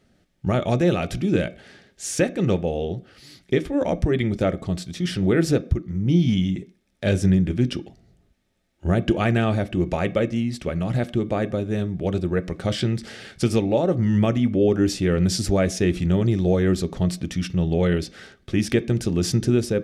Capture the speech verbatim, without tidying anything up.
right? Are they allowed to do that? Second of all, if we're operating without a constitution, where does that put me as an individual, right? Do I now have to abide by these? Do I not have to abide by them? What are the repercussions? So there's a lot of muddy waters here. And this is why I say, if you know any lawyers or constitutional lawyers, please get them to listen to this episode.